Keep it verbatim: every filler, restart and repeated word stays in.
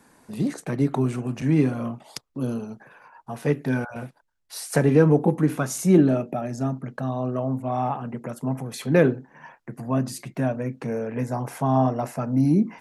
vie, c'est-à-dire qu'aujourd'hui, euh, euh, en fait, euh, ça devient beaucoup plus facile, euh, par exemple, quand l'on va en déplacement professionnel, de pouvoir discuter avec euh, les enfants, la famille.